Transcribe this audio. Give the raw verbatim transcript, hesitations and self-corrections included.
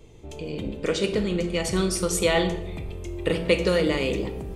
eh, proyectos de investigación social respecto de la E L A.